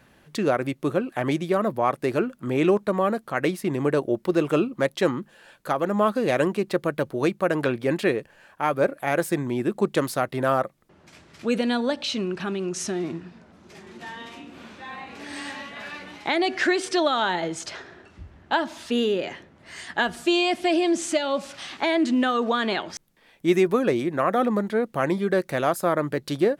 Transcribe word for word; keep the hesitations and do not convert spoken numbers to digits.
வெற்று அறிவிப்புகள், அமைதியான வார்த்தைகள், மேலோட்டமான கடைசி நிமிட ஒப்புதல்கள் மற்றும் கவனமாக அரங்கேற்றப்பட்ட புகைப்படங்கள் என்று அவர் அரசின் மீது குற்றம் சாட்டினார். With an election coming soon and it crystallized a fear, a fear for himself and no one else. இதேவேளை நாடாளுமன்ற பணியிட கலாசாரம் பற்றிய